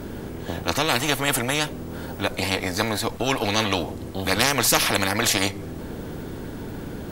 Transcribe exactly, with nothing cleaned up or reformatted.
اطلع نتيجه في مية في المية؟ لا، يعني زي ما نقول اونان لو، لا نعمل صح لا ما نعملش ايه؟